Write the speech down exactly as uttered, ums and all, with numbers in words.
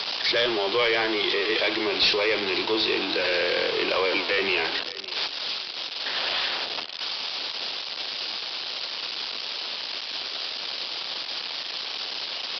تلاقي الموضوع يعني اجمل شويه من الجزء الاولاني يعني.